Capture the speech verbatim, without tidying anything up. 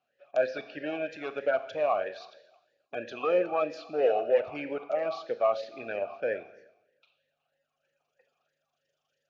as the community of the baptized, and to learn once more what he would ask of us in our faith.